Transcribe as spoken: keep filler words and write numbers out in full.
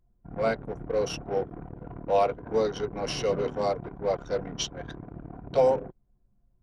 leków, proszków, o artykułach żywnościowych, o artykułach chemicznych. To